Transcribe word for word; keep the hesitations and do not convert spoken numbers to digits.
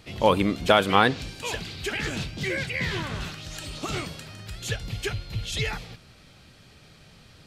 Oh, he dodged mine?